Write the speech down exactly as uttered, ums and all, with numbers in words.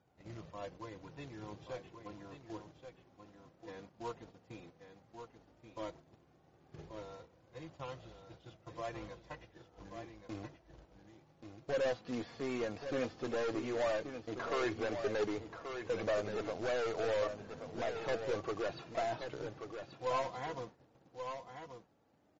a unified way within your own section when you're important, and work as a team. And work as a team. But uh, many times it's, it's just providing a texture, providing a mm-hmm. texture. What else do you see in students today that you want to encourage them to maybe think about in a different way, or might help them progress faster? Well, I have a well, I have a